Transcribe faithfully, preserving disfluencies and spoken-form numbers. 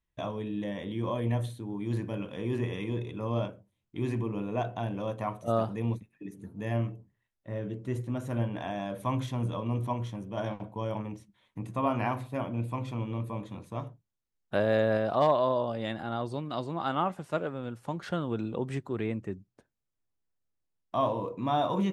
او اليو اي نفسه يوزبل، اللي هو يوزبل ولا لا، اللي هو تعرف اه. تستخدمه سهل الاستخدام. آه، بتست مثلا فانكشنز او نون فانكشنز بقى requirements. انت طبعا عارف الفرق بين الفانكشن والنون فانكشن، صح؟ اه اه آه، يعني انا اظن اظن انا اعرف الفرق بين الفانكشن والاوبجكت اورينتد. اه، ما